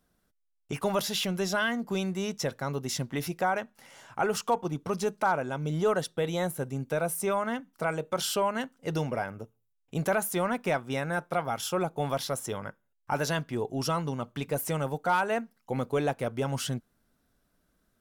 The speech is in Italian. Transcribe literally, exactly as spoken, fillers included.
Il conversation design, quindi, cercando di semplificare, ha lo scopo di progettare la migliore esperienza di interazione tra le persone ed un brand. Interazione che avviene attraverso la conversazione, ad esempio usando un'applicazione vocale come quella che abbiamo sentito